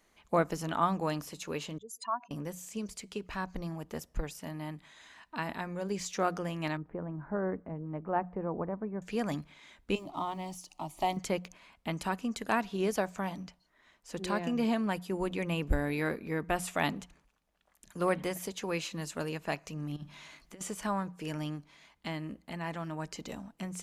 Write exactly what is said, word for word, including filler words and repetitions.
or if it's an ongoing situation, just talking. This seems to keep happening with this person, and I, I'm really struggling and I'm feeling hurt and neglected or whatever you're feeling. Being honest, authentic, and talking to God, He is our friend. So Yeah. talking to Him like you would your neighbor, your your best friend. Lord, this situation is really affecting me. This is how I'm feeling, and and I don't know what to do. And